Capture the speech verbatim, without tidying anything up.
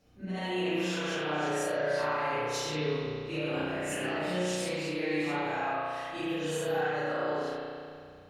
many social projects that are tied to the Olympics. And I can just think to hear you talk about even just uh, the old